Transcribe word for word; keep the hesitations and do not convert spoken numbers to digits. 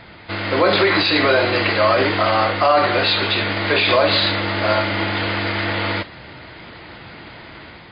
The ones we can see with our naked eye are Argillus, which is fish lice, um,